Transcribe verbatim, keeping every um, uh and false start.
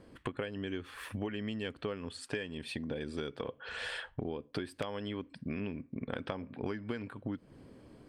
по крайней мере, в более-менее актуальном состоянии всегда из-за этого. Вот. То есть там они вот, ну, там Lightbane какую-то